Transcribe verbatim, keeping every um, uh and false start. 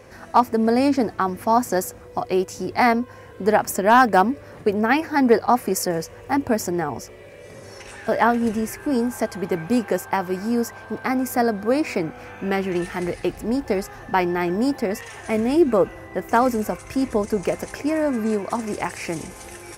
Of the Malaysian Armed Forces, or A T M, derap seragam with nine hundred officers and personnel. A L E D screen said to be the biggest ever used in any celebration, measuring one hundred eight meters by nine meters, enabled the thousands of people to get a clearer view of the action.